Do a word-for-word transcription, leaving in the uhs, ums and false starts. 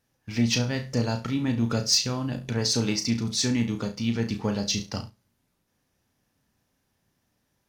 Ricevette la prima educazione presso le istituzioni educative di quella città.